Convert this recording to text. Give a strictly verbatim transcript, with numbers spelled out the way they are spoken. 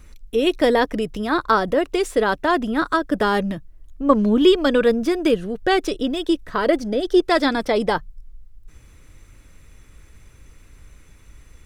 एह् कलाकृतियां आदर ते सराह्ता दियां हक्कदार न। ममूली मनोरंजन दे रूपै च इ'नें गी खारज नेईं कीता जाना चाहिदा।